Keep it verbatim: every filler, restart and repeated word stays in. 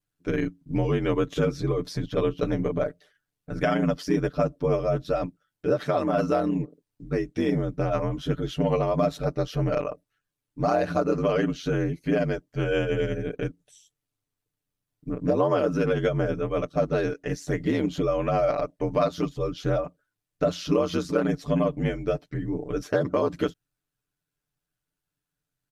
ומוריניו בצ'לסי לא הפסיד שלוש שנים בבית. אז גם אם נפסיד אחד פה ירד שם, בדרך כלל מאזן ביתי, אם אתה ממשיך לשמור על הרמה שלך, אתה שומר עליו. מה אחד הדברים שהפיין את, את אני לא אומר את זה לגמד, אבל אחד ההישגים של העונה הטובה של סולשר, הייתה שלוש עשרה ניצחונות מעמדת פיגור, וזה מאוד קשה.